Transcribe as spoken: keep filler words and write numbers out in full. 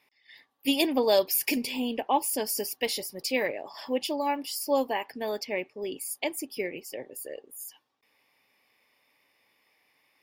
The envelopes contained also suspicious material, which alarmed Slovak military police and security services.